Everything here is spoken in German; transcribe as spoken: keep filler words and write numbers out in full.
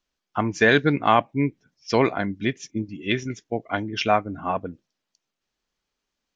Am selben Abend soll ein Blitz in die Eselsburg eingeschlagen haben.